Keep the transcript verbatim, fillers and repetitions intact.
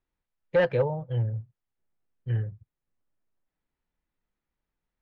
cái đó kiểu ừ, ừ.